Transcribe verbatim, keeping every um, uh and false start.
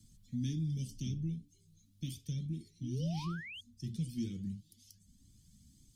mène, mortable, partable, lige et corvéable.